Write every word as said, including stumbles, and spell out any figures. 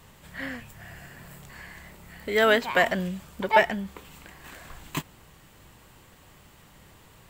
Ya wes P N, do P N.